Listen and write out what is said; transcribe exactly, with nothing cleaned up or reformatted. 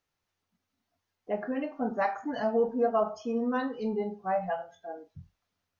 Der König von Sachsen erhob hierauf Thielmann in den Freiherrenstand.